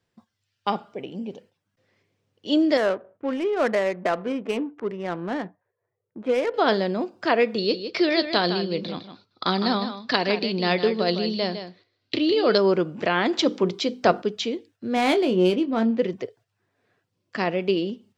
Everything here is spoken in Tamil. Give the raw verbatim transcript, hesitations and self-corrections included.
அப்படிங்குது. இந்த புலியோட டபுள் கேம் புரியாம ஜெயபாலனும் கரடியை கீழே தள்ளி விடுறான். ஆனா கரடி நடு வழியில ட்ரீயோட ஒரு பிரான்ச்சை பிடிச்சி தப்பிச்சு மேலே ஏறி வந்துருது. கரடி